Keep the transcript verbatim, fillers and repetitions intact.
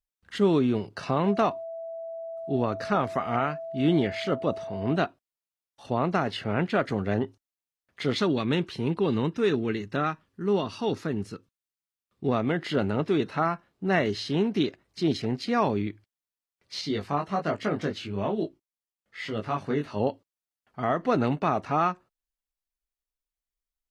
祝永康道：我看法与你是不同的。黄大全这种人只是我们贫雇农队伍里的落后分子，我们只能对他耐心地进行教育，启发他的政治觉悟，使他回头，而不能把他